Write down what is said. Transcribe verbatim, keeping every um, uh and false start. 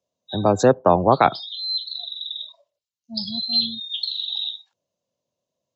Em bao xếp toàn quốc ạ.